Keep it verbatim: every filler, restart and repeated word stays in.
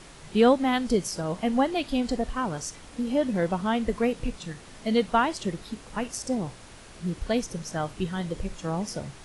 The old man did so, and when they came to the palace, he hid her behind the great picture, and advised her to keep quite still, and he placed himself behind the picture also.